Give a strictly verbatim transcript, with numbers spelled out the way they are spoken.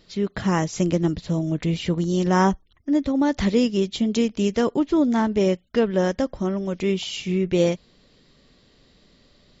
주카 생겨난 부송을 주고인라 근데 도마 다리기 춘지디의 우주 남배 급러의 권능을 주배